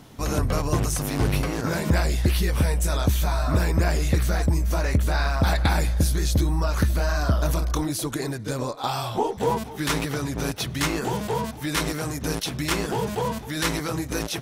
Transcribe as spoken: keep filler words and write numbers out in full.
En bubbelt alsof je me kiert. Nee, nee, ik heb geen telefoon. Nee, nee, ik weet niet wat ik wou. Ei, ei, dus bitch doe maar gewoon. En wat kom je zoeken in de dubbel O? Wie denk je wel niet dat je bent? Wie denk je wel niet dat je bent? Wie denk je wel niet dat je